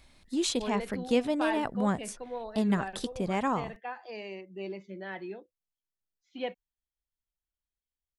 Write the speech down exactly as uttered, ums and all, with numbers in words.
You should have Ponle tú un forgiven it at palco que es once como el and not lugar kicked como it at más all. cerca, eh, del escenario. Siete